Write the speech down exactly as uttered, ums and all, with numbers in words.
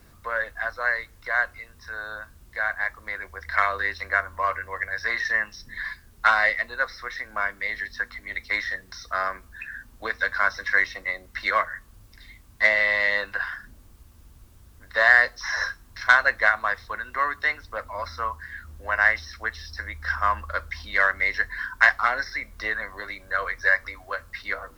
But as I got into, got acclimated with college and got involved in organizations, I ended up switching my major to communications um, with a concentration in P R. And that kind of got my foot in the door with things, but also when I switched to become a P R major, I honestly didn't really know exactly what P R